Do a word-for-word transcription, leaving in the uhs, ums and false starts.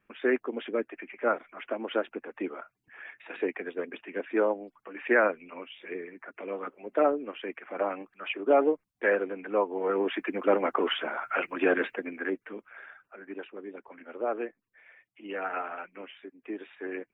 non sei como se vai tipificar, non estamos á expectativa. Xa sei que desde a investigación policial non se cataloga como tal, non sei que farán no xulgado, pero, dende logo, eu si teño claro unha cousa, as mulleres teñen dereito a vivir a súa vida con liberdade e a non sentirse